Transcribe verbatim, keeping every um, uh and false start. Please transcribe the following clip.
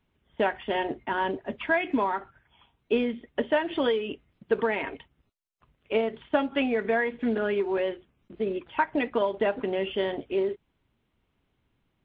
section, and a trademark is essentially the brand. It's something you're very familiar with. The technical definition is